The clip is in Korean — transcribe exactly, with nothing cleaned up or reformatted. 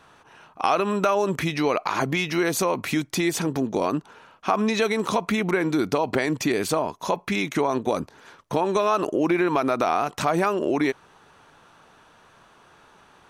아름다운 비주얼 아비주에서 뷰티 상품권, 합리적인 커피 브랜드 더 벤티에서 커피 교환권, 건강한 오리를 만나다 다향 오리